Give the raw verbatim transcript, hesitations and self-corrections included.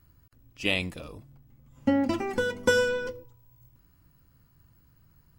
Django.